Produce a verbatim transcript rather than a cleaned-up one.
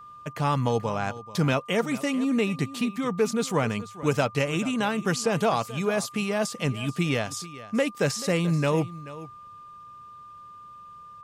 .com mobile app to mail everything you need to keep your business running with up to eighty-nine percent off U S P S and U P S. Make the same no